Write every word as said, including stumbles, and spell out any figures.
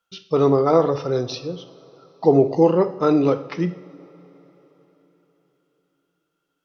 per amagar les referències, com ocorre en la criptografia.